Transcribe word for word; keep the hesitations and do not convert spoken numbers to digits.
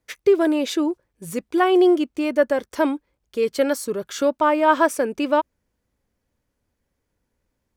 वृष्टिवनेषु ज़िप्लैनिङ्ग् इत्येतदर्थं केचन सुरक्षोपायाः सन्ति वा?